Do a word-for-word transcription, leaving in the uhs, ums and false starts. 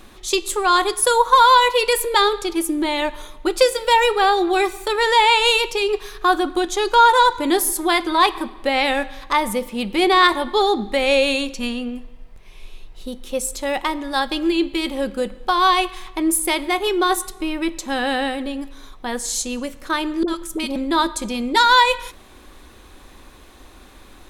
She trotted so hard he dismounted his mare, which is very well worth the relating, how the butcher got up in a sweat like a bear, as if he'd been at a bull baiting. He kissed her and lovingly bid her good-bye, and said that he must be returning, whilst she with kind looks bid him not to deny